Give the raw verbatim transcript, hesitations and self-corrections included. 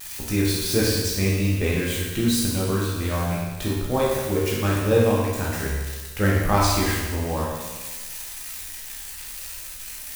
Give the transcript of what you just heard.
The success in Spain, the invaders reduced the numbers of the army to a point at which it might live on the country during the prosecution of the war.